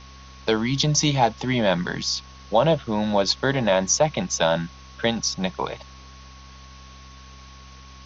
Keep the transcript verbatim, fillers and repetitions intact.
The regency had three members, one of whom was Ferdinand's second son, Prince Nicolas.